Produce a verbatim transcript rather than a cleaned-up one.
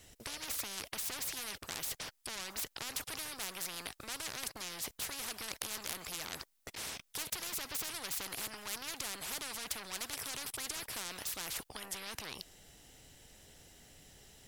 B B C, Associated Press, Forbes, Entrepreneur Magazine, Mother Earth News, Treehugger, and N P R. Give today's episode a listen, and when you're done, head over to wannabeclutterfree dot com slash one oh three.